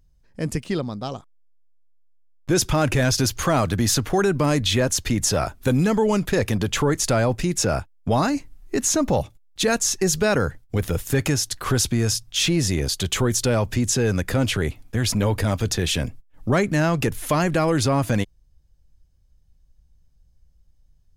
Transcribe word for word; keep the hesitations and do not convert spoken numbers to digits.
and Tequila Mandala. This podcast is proud to be supported by Jets Pizza, the number one pick in Detroit-style pizza. Why? It's simple. Jets is better. With the thickest, crispiest, cheesiest Detroit-style pizza in the country, there's no competition. Right now, get five dollars off any